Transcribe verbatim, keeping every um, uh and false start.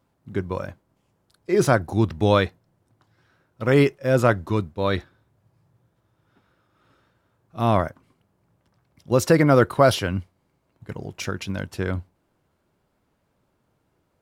Good boy. He's a good boy. Ray is a good boy. All right. Let's take another question. Get a little church in there too.